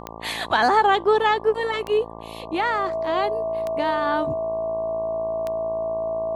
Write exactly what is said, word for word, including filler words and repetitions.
Malah ragu-ragu lagi. Ya kan? Gampang.